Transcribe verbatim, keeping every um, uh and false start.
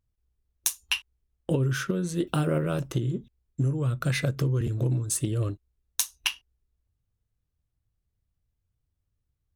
Orushozi Ararati n'orwakashatu oburaingwa omu nsi yoona.